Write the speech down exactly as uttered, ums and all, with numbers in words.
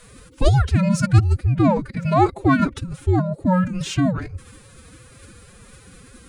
Fullerton is a good-looking dog, if not quite up to the form required in the show ring.